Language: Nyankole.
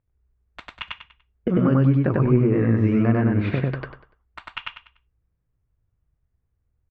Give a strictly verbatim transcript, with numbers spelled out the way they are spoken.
emwe gitakwire nizingana n'ishatu.